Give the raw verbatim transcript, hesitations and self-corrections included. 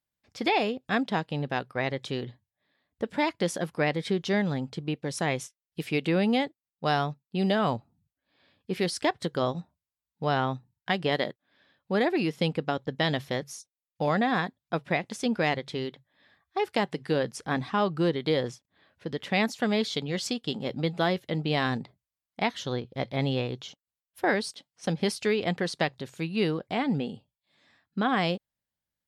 Today, I'm talking about gratitude. The practice of gratitude journaling, to be precise. If you're doing it, well, you know. If you're skeptical, well, I get it. Whatever you think about the benefits, or not, of practicing gratitude, I've got the goods on how good it is for the transformation you're seeking at midlife and beyond. Actually, at any age. First, some history and perspective for you and me. My